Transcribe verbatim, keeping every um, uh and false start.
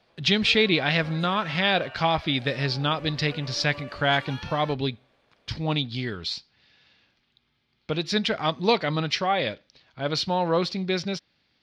Jim Shady, I have not had a coffee that has not been taken to second crack in probably twenty years. But it's interesting. Look, I'm going to try it. I have a small roasting business.